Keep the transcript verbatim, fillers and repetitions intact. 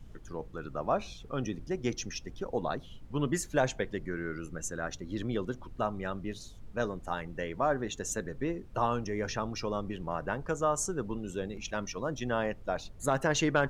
Tropları da var. Öncelikle geçmişteki olay. Bunu biz flashback'le görüyoruz mesela. İşte yirmi yıldır kutlanmayan bir Valentine Day var ve işte sebebi daha önce yaşanmış olan bir maden kazası ve bunun üzerine işlenmiş olan cinayetler. Zaten şeyi ben